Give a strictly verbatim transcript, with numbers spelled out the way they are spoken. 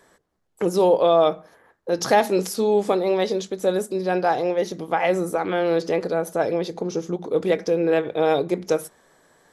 so äh, äh, Treffen zu von irgendwelchen Spezialisten, die dann da irgendwelche Beweise sammeln. Und ich denke, dass es da irgendwelche komischen Flugobjekte in der, äh, gibt. Das